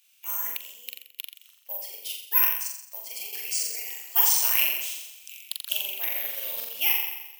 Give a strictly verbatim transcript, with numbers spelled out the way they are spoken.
on a voltage rise, voltage increase. So we're going to plus sign, and we write our little yeah.